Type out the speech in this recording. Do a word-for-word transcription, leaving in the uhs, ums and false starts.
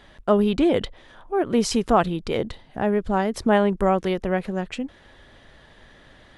"Oh, he did, or at least he thought he did," I replied, smiling broadly at the recollection.